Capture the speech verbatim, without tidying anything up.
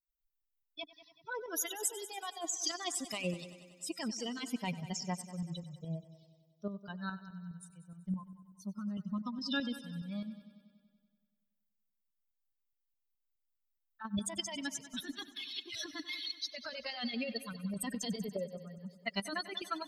いや、まあでもそれはそれでまた知らない世界、世界を知らない世界に私がそこにいるので、どうかなと思うんですけど、でもそう考えると本当面白いですよね。あ、めちゃくちゃありますよ。きっとこれからね、ゆうとさんもめちゃくちゃ出てくると思います。だからその時その